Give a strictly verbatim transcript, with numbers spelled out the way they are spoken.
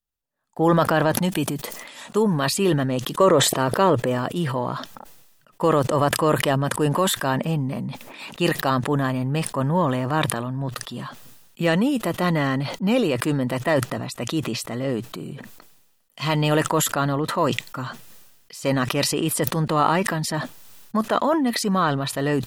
Kulmakarvat nypityt, tumma silmämeikki korostaa kalpeaa ihoa. Korot ovat korkeammat kuin koskaan ennen. Kirkkaanpunainen mekko nuolee vartalon mutkia. Ja niitä tänään neljäkymmentä täyttävästä kitistä löytyy. Hän ei ole koskaan ollut hoikka. Se nakersi itsetuntoa aikansa, mutta onneksi maailmasta löytyy